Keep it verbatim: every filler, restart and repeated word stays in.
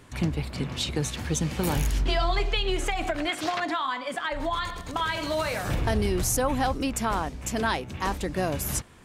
Convicted, she goes to prison for life. The only thing you say from this moment on is, I want my lawyer. A new So Help Me Todd, tonight after Ghosts.